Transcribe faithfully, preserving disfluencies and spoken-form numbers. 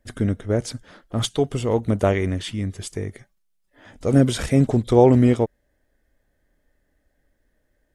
niet kunnen kwetsen, dan stoppen ze ook met daar energie in te steken. Dan hebben ze geen controle meer op